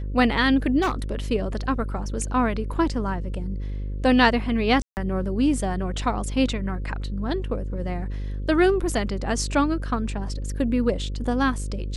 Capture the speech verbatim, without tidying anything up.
when Anne could not but feel that Uppercross was already quite alive again. Though neither Henrietta, nor Louisa, nor Charles Hayter, nor Captain Wentworth were there, the room presented as strong a contrast as could be wished to the last stage